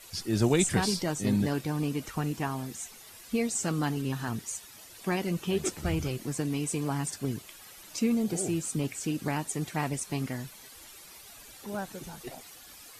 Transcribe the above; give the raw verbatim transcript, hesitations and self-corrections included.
is a waitress. Scotty doesn't know donated twenty dollars. Here's some money, you humps. Fred and Kate's playdate was amazing last week. Tune in to oh. see Snakes eat rats and Travis finger. We'll have to talk about it.